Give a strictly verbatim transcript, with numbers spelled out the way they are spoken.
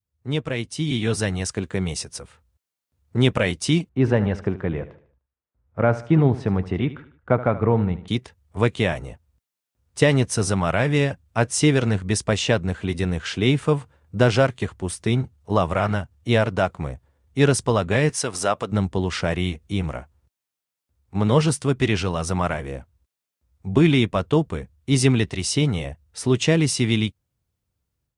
Не пройти ее за несколько месяцев. Не пройти и за несколько лет. Раскинулся материк, как огромный кит в океане. Тянется за Моравия от северных беспощадных ледяных шлейфов до жарких пустынь Лаврана и Ардакмы и располагается в западном полушарии Имра. Множество пережила Заморавия. Были и потопы, и землетрясения, случались и великие